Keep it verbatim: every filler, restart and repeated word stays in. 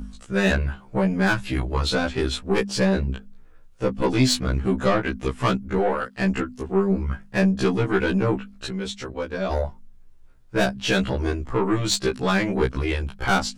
Then, when Matthew was at his wit's end, the policeman who guarded the front door entered the room and delivered a note to Mister Waddell. That gentleman perused it languidly and passed